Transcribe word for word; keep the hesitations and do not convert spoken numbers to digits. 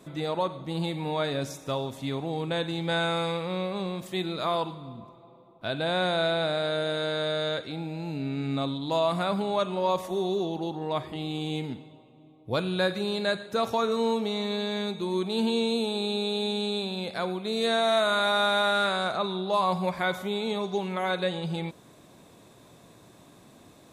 ربهم ويستغفرون لمن في الأرض ألا إن الله هو الغفور الرحيم والذين اتخذوا من دونه أولياء الله حفيظ عليهم